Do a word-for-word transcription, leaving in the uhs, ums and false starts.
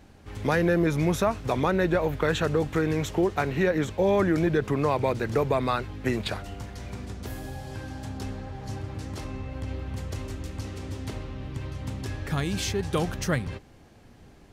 My name is Musa, the manager of Kaesha Dog Training School, and here is all you needed to know about the Doberman Pinscher. Kaesha Dog Training.